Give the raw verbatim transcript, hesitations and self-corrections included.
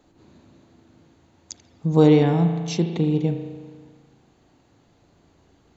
вариант четыре